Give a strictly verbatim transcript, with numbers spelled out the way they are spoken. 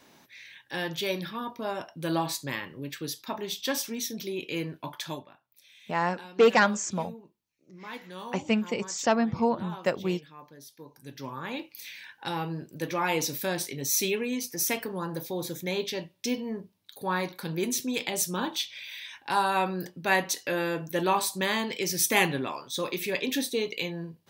Uh, Jane Harper, The Lost Man, which was published just recently in October. Yeah, um, big now, and small. Might know I think that it's so important that we... Jane Harper's book, The Dry. Um, The Dry is a first in a series. The second one, The Force of Nature, didn't quite convince me as much. Um, but uh, The Lost Man is a standalone. So if you're interested in